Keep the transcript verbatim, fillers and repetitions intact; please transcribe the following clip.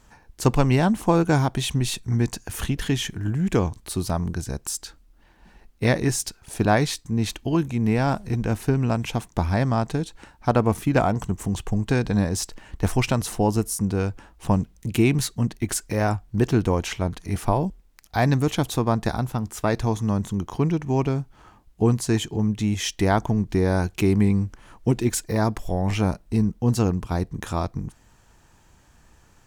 Zur Premierenfolge habe ich mich mit Friedrich Lüder zusammengesetzt. Er ist vielleicht nicht originär in der Filmlandschaft beheimatet, hat aber viele Anknüpfungspunkte, denn er ist der Vorstandsvorsitzende von Games und X R Mitteldeutschland e V, einem Wirtschaftsverband, der Anfang zweitausendneunzehn gegründet wurde und sich um die Stärkung der Gaming- und X R-Branche in unseren Breitengraden